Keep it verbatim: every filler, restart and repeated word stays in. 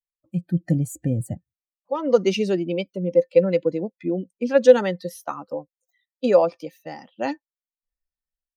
e tutte le spese. Quando ho deciso di dimettermi perché non ne potevo più, il ragionamento è stato: io ho il T F R,